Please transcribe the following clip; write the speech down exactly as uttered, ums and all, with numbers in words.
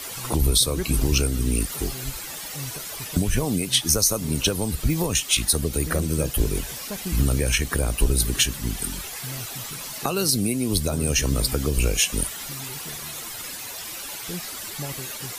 kilku wysokich urzędników. Musiał mieć zasadnicze wątpliwości co do tej kandydatury, w nawiasie kreatury z wykrzyknikiem. Ale zmienił zdanie osiemnastego września.